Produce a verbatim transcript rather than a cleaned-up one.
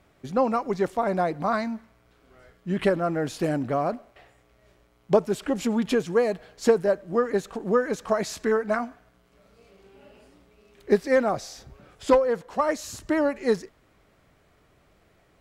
No, not with your finite mind. You can't understand God. But the scripture we just read said that where is, where is Christ's Spirit now? It's in us. So if Christ's Spirit is